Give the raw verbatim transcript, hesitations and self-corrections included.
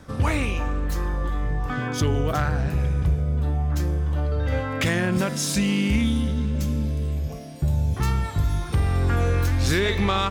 way. So I cannot see. Take my